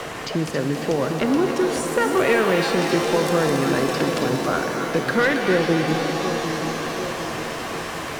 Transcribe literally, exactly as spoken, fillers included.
nineteen seventy-four and went through several iterations before burning in nineteen twenty-five. The current building